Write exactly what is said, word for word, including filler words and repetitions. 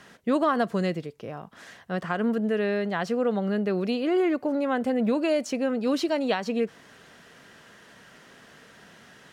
요거 하나 보내드릴게요. 어, 다른 분들은 야식으로 먹는데 우리 일일육공님한테는 요게 지금 요 시간이 야식일